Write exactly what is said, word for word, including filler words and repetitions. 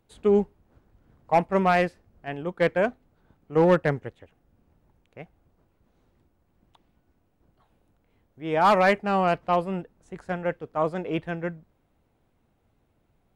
to compromise and look at a lower temperature. Okay. We are right now at one thousand six hundred to one thousand eight hundred